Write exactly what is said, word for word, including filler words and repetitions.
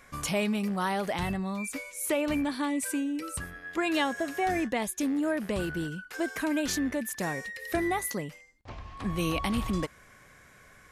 Taming wild animals, sailing the high seas. Bring out the very best in your baby with Carnation Good Start from Nestle. The anything but